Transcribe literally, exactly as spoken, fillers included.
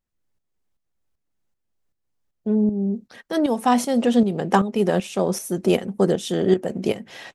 嗯，那你有发现就是你们当地的寿司店或者是日本店，